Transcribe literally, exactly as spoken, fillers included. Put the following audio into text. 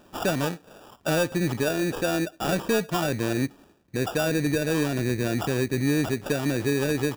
summer, Elections goes on after pardon, decided to go on his own so he could use it some as a